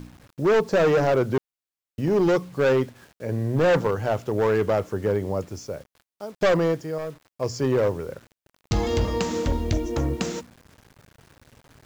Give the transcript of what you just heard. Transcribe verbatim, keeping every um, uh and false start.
We'll tell you how to do it. You look great and never have to worry about forgetting what to say. I'm Tom Antion. I'll see you over there.